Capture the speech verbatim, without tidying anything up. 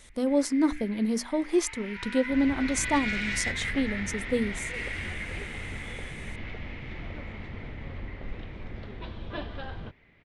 There was nothing in his whole history to give him an understanding of such feelings as these.